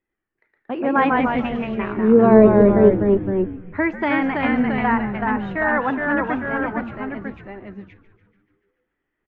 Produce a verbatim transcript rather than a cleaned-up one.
But your life is changing now. You are a different person, and that I'm sure one hundred percent is a truth.